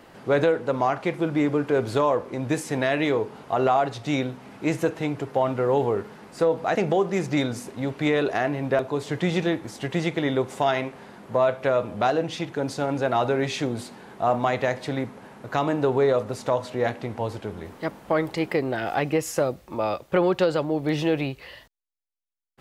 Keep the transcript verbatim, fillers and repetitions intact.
Whether the market will be able to absorb, in this scenario, a large deal is the thing to ponder over. So I think both these deals, U P L and Hindalco, strategically, strategically look fine, but uh, balance sheet concerns and other issues uh, might actually come in the way of the stocks reacting positively. Yeah, point taken. Uh, I guess uh, uh, promoters are more visionary